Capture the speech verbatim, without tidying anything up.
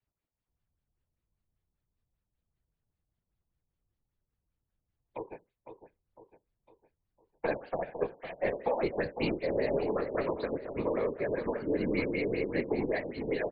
Perfetto. E poi questi